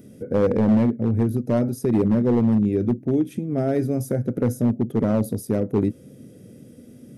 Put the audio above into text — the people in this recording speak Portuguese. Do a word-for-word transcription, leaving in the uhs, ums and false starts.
é, é, o resultado seria a megalomania do Putin mais uma certa pressão cultural, social, política